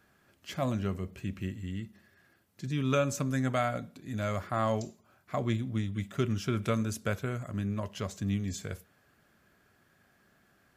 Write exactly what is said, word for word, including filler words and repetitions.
challenge over P P E. Did you learn something about, you know, how how we, we, we could and should have done this better? I mean, not just in UNICEF.